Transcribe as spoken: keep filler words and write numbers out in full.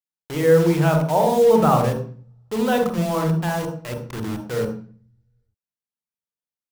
Here we have all about it. The Leghorn as egg producer.